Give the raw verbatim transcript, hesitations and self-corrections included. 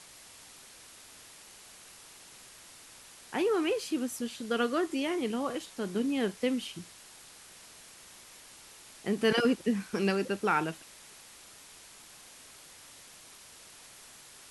ايوه ماشي، بس مش الدرجات دي يعني، اللي هو قشطه الدنيا بتمشي. انت ناوي ت- ناوي تطلع على فين؟